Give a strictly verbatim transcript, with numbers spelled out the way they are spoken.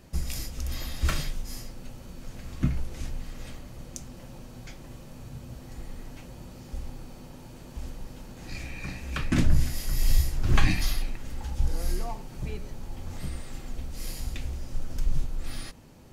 Long feet.